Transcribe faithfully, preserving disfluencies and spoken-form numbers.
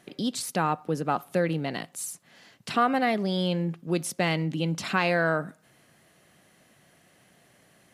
Each stop was about thirty minutes. Tom and Eileen would spend the entire